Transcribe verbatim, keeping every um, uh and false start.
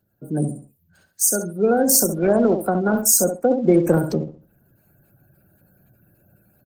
नाही. सगळं सगळ्या लोकांना सतत देत राहतो.